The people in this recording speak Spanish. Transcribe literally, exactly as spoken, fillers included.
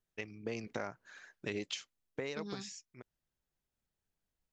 en venta, de hecho. Pero Ujú. pues